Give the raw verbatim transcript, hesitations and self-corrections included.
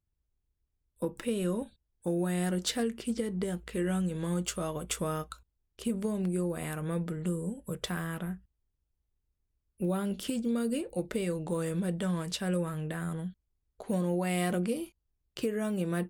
Opeo owero cal kic adek ki rangi ma ocwak ocwak ki bomgi owero ma blue otara. Wang kic magi opeo ogoyo madongo calo wang dano kun owerogi ki rangi ma